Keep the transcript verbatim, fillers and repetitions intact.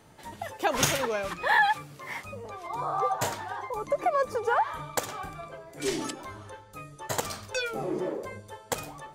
그냥 못하는 거예요. 어떻게 맞추죠?